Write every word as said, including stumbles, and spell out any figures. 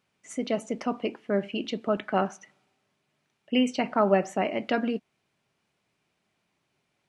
to suggest a topic for a future podcast. Please check our website at w